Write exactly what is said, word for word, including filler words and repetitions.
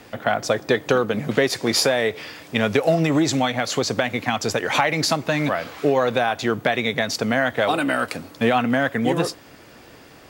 Democrats like Dick Durbin, who basically say, you know, the only reason why you have Swiss bank accounts is that you're hiding something, right, or that you're betting against America. Un-American. The un-American. Well, this